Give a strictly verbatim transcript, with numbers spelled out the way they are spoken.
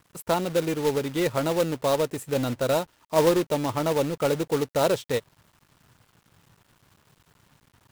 ಸ್ಥಾನದಲ್ಲಿರುವವರಿಗೆ ಹಣವನ್ನು ಪಾವತಿಸಿದ ನಂತರ ಅವರು ತಮ್ಮ ಹಣವನ್ನು ಕಳೆದುಕೊಳ್ಳುತ್ತಾರಷ್ಟೇ.